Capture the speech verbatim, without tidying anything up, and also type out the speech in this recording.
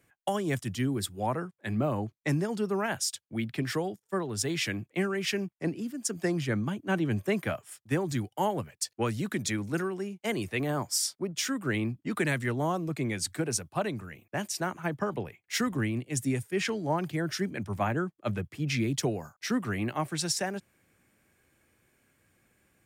All you have to do is water and mow, and they'll do the rest. Weed control, fertilization, aeration, and even some things you might not even think of. They'll do all of it, while you can do literally anything else. With TruGreen, you can have your lawn looking as good as a putting green. That's not hyperbole. TruGreen is the official lawn care treatment provider of the P G A Tour. TruGreen offers a sanitary...